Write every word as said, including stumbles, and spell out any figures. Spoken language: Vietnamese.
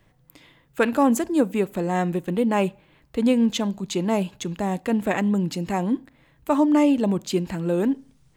Vẫn còn rất nhiều việc phải làm về vấn đề này, thế nhưng trong cuộc chiến này chúng ta cần phải ăn mừng chiến thắng. Và hôm nay là một chiến thắng lớn.